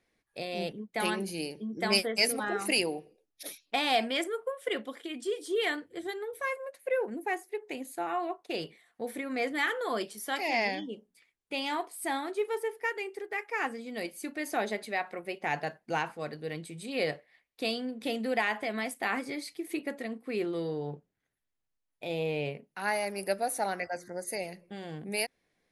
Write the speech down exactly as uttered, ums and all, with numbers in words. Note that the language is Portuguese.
É, então, Entendi. então, Mesmo com pessoal. frio. É, mesmo com frio, porque de dia já não faz muito frio, não faz frio, tem sol, ok. O frio mesmo é à noite, só que É. aí tem a opção de você ficar dentro da casa de noite. Se o pessoal já tiver aproveitado a- lá fora durante o dia, quem, quem durar até mais tarde, acho que fica tranquilo. É, Ai, amiga, posso falar um negócio pra você? hum,